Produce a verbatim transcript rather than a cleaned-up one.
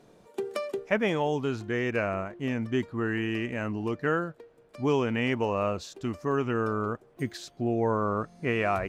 Having all this data in BigQuery and Looker will enable us to further explore A I